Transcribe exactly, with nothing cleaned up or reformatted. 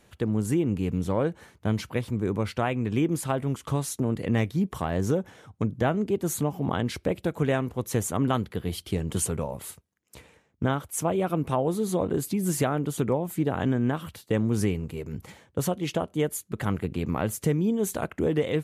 der Museen geben soll. Dann sprechen wir über steigende Lebenshaltungskosten und Energiepreise. Und dann geht es noch um einen spektakulären Prozess am Landgericht hier in Düsseldorf. Nach zwei Jahren Pause soll es dieses Jahr in Düsseldorf wieder eine Nacht der Museen geben. Das hat die Stadt jetzt bekannt gegeben. Als Termin ist aktuell der